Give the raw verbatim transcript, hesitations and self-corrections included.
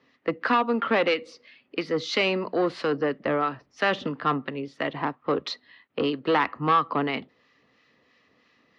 The carbon credits is a shame also that there are certain companies that have put a black mark on it.